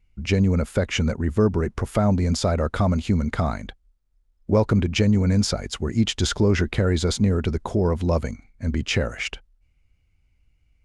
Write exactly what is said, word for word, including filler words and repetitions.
genuine affection that reverberate profoundly inside our common humankind. Welcome to Genuine Insights, where each disclosure carries us nearer to the core of loving and be cherished.